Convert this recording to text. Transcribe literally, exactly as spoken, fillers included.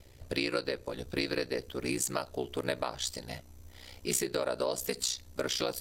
prirode, poljoprivrede, turizma, kulturne baštine. Isidora Dostić, vršilac